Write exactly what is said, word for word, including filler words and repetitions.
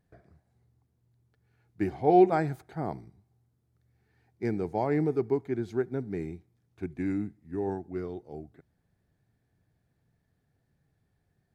Behold, I have come. In the volume of the book it is written of me to do your will, O God.